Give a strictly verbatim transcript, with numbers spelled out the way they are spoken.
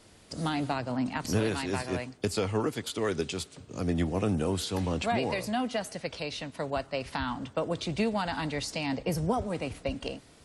mind-boggling, absolutely mind-boggling. It, it's a horrific story that just, I mean, you want to know so much right, more. Right, there's no justification for what they found, but what you do want to understand is what were they thinking?